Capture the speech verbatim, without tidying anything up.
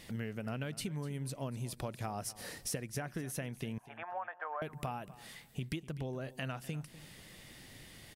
move. And I know Tim Williams on his podcast said exactly the same thing. He didn't want to do it, but he bit the bullet. And I think